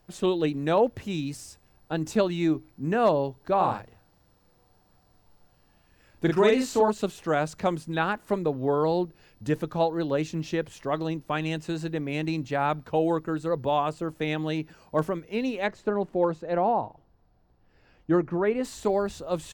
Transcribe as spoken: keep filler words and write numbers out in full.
absolutely no peace until you know God. The greatest source of stress comes not from the world, difficult relationships, struggling finances, a demanding job, coworkers, or a boss, or family, or from any external force at all. Your greatest source of